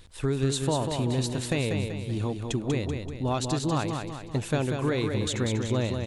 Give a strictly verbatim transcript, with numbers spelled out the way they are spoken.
Through this fault he missed the fame he hoped to win, lost his life, and found a grave in a strange land.